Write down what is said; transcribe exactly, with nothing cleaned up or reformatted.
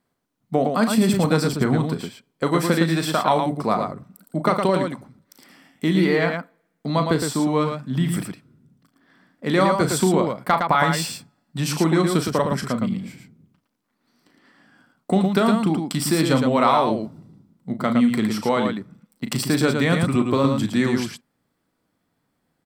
Bom, antes de responder essas perguntas, eu gostaria de deixar algo claro. O católico, ele é uma pessoa livre. Ele é uma pessoa capaz de escolher os seus próprios caminhos. Contanto que seja moral o caminho que ele escolhe e que esteja dentro do plano de Deus,